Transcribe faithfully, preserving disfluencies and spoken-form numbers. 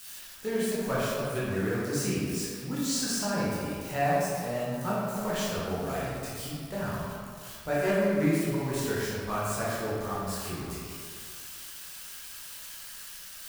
There's the question of venereal disease, which society has an unquestionable right to keep down by every reasonable restriction upon sexual promiscuity.